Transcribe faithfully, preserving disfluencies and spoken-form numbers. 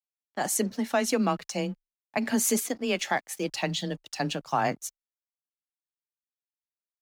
that simplifies your marketing and consistently attracts the attention of potential clients.